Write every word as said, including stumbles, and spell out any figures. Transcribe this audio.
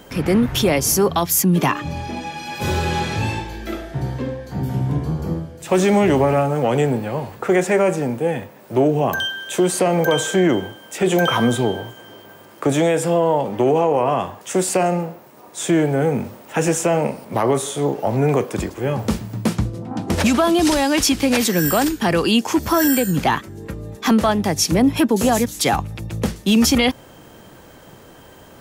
어떻게든 피할 수 없습니다. 처짐을 유발하는 원인은요, 크게 세 가지인데 노화, 출산과 수유, 체중 감소. 그중에서 노화와 출산, 수유는 사실상 막을 수 없는 것들이고요. 유방의 모양을 지탱해주는 건 바로 이 쿠퍼인대입니다. 한 번 다치면 회복이 어렵죠. 임신을